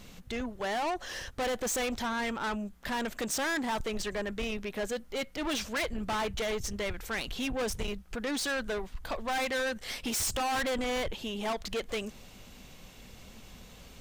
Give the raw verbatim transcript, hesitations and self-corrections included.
do well, but at the same time I'm kind of concerned how things are going to be, because it, it, it was written by Jason David Frank. He was the producer, the writer, he starred in it, he helped get things